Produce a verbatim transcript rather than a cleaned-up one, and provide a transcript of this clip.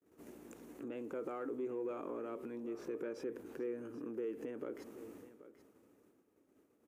bank का card भी होगा और आपने जिससे पैसे भेजते हैं पाकिस्तान